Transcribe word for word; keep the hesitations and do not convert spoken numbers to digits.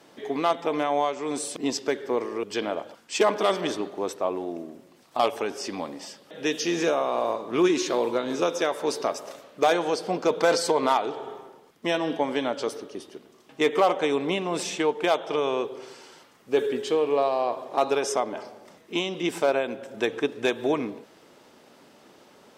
Cumnată mi-au ajuns inspector general și am transmis lucrul ăsta lui Alfred Simonis. Decizia lui și a organizației a fost asta. Dar eu vă spun că personal, mie nu-mi convine această chestiune. E clar că e un minus și o piatră de picior la adresa mea. Indiferent de cât de bun